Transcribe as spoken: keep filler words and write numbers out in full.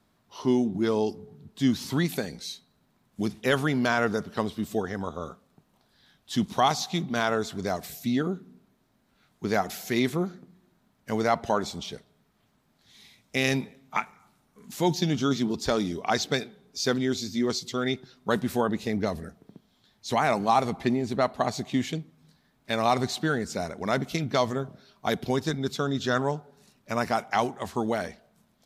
who will do three things with every matter that becomes before him or her: to prosecute matters without fear, without favor, and without partisanship. And I, folks in New Jersey will tell you, I spent seven years as the U S attorney right before I became governor. So I had a lot of opinions about prosecution and a lot of experience at it. When I became governor, I appointed an attorney general and I got out of her way.